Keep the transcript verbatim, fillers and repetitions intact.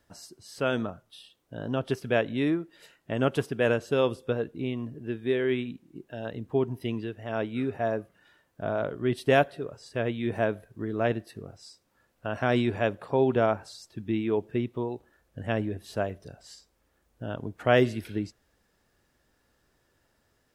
so much, uh, not just about you and not just about ourselves, but in the very uh, important things of how you have uh, reached out to us, how you have related to us, uh, how you have called us to be your people, and how you have saved us. Uh, we praise you for these